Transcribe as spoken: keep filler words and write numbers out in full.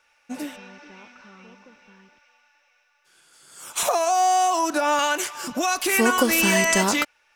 Hold on, walking on the edge.